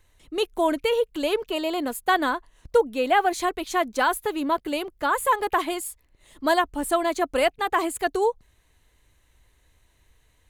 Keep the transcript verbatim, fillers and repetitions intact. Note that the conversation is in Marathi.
मी कोणतेही क्लेम केलेले नसताना तू गेल्या वर्षापेक्षा जास्त विमा क्लेम का सांगत आहेस? मला फसवण्याच्या प्रयत्नात आहेस का तू?